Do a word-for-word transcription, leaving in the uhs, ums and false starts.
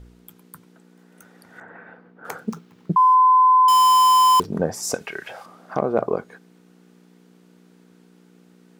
Nice centered. How does that look?